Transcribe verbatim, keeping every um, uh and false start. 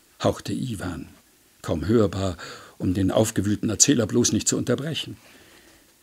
hauchte Iwan, kaum hörbar, um den aufgewühlten Erzähler bloß nicht zu unterbrechen.